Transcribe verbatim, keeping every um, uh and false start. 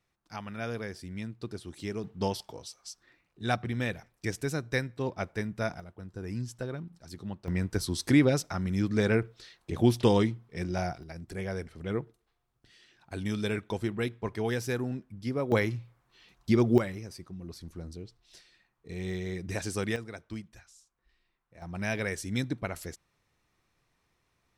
a manera de agradecimiento, te sugiero dos cosas. La primera, que estés atento, atenta a la cuenta de Instagram, así como también te suscribas a mi newsletter, que justo hoy es la, la entrega de febrero, al newsletter Coffee Break, porque voy a hacer un giveaway, giveaway, así como los influencers, eh, de asesorías gratuitas, a manera de agradecimiento y para festejar.